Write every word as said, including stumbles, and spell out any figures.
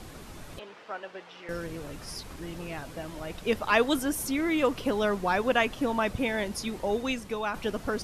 in front of a jury, like, screaming at them, like, if I was a serial killer, why would I kill my parents? You always go after the person